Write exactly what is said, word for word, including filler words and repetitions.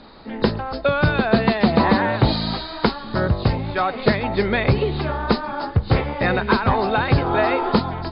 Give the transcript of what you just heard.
Oh, yeah. Short changing me, and I don't like it, baby.